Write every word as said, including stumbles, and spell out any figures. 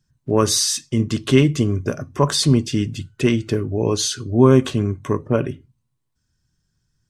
was indicating that a proximity dictator was working properly.